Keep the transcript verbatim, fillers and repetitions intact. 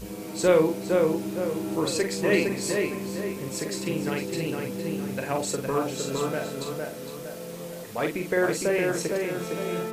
So, so for six days in sixteen nineteen, the House of Burgesses met. It might be fair to say in sixteen